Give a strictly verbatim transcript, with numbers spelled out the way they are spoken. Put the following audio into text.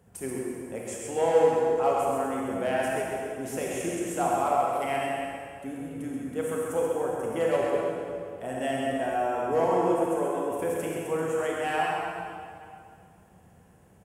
to explode out from underneath the basket. We say shoot yourself out of a cannon, do, do different footwork to get open. And then uh, we're only looking for a little fifteen footers right now.